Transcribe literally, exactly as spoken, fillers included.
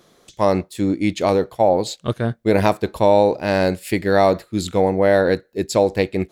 respond to each other calls. Okay. We're going to have to call and figure out who's going where. It, it's all taken